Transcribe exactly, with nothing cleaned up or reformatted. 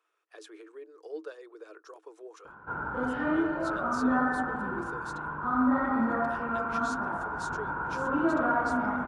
as we had ridden all day without a drop of water. Both the mules and ourselves were very thirsty, and we looked out anxiously for the stream which flows down this valley.